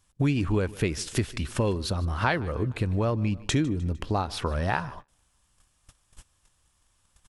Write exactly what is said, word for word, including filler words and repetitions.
We who have faced fifty foes on the high road can well meet two in the Place Royale.